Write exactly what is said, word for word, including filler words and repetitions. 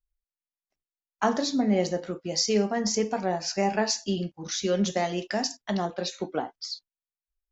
Altres maneres d'apropiació van ser per les guerres i incursions bèl·liques en altres poblats.